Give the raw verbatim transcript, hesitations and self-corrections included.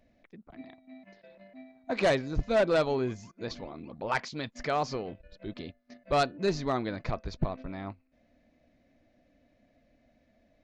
expected by now. Okay, so the third level is this one, the Blacksmith's Castle. Spooky. But this is where I'm going to cut this part for now.